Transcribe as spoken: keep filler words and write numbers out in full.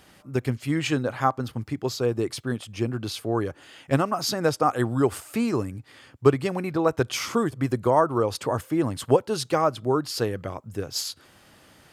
the confusion that happens when people say they experience gender dysphoria. And I'm not saying that's not a real feeling, but again, we need to let the truth be the guardrails to our feelings. What does God's word say about this?